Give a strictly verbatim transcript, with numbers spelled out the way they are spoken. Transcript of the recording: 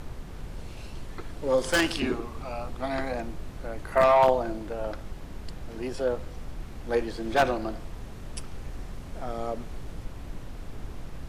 Well, thank you, uh, Gunnar and uh, Carl and uh, Lisa, ladies and gentlemen. Um,